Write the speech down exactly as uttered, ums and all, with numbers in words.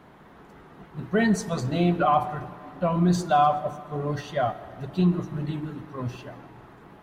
The prince was named after Tomislav of Croatia, the king of medieval Croatia.